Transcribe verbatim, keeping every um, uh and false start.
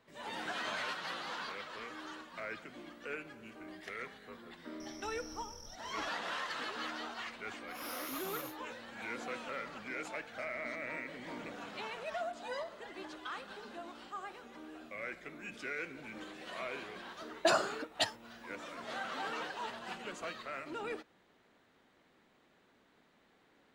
I can do anything better. No, you can't. Yes, I can. No, you can't. Yes, I can. Yes, I can. Any note you can reach, I can go higher. I can reach any higher. Yes, I can. Yes, I can. No, you